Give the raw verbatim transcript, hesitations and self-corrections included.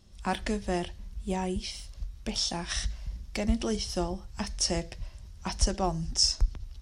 ar gyfer iaith bellach genedlaethol ateb at y bont.